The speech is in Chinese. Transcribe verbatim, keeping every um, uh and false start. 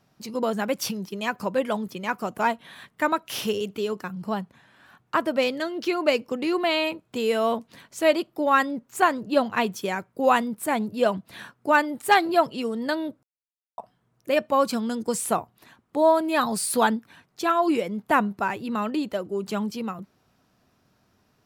即句无啥要穿一领裤，要弄一领裤，都爱感觉揢着共款。啊，著袂软 Q 袂骨溜咩？对，所以你关赞用爱食关赞用，关赞用有软，你要补充软骨素、玻尿酸、胶原蛋白，伊嘛有利得牛浆，即嘛